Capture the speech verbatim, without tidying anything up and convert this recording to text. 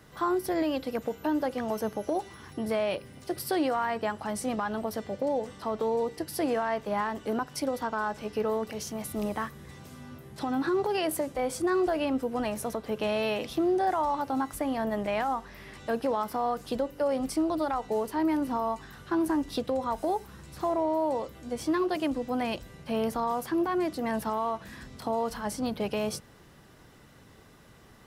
카운슬링이 되게 보편적인 것을 보고 이제 특수 유아에 대한 관심이 많은 것을 보고 저도 특수 유아에 대한 음악 치료사가 되기로 결심했습니다. 저는 한국에 있을 때 신앙적인 부분에 있어서 되게 힘들어하던 학생이었는데요. 여기 와서 기독교인 친구들하고 살면서 항상 기도하고 서로 이제 신앙적인 부분에 대해서 상담해주면서 저 자신이 되게